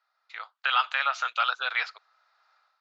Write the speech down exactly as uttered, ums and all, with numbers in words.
delante de las centrales de riesgo.